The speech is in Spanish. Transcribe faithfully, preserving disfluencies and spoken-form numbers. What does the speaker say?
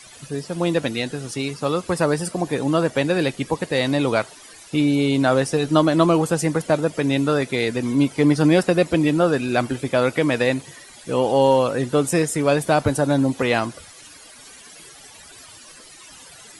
Se dice muy independientes, así, solos, pues a veces como que uno depende del equipo que te dé en el lugar. Y a veces no me, no me gusta siempre estar dependiendo de que de mi, que mi sonido esté dependiendo del amplificador que me den. O, o entonces igual estaba pensando en un preamp.